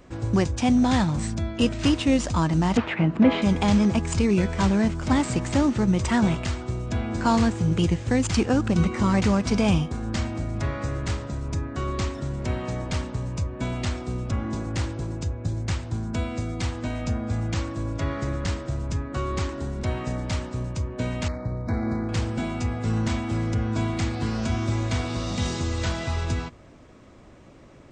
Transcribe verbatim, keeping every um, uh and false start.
With ten miles, it features automatic transmission and an exterior color of classic silver metallic. Call us and be the first to open the car door today.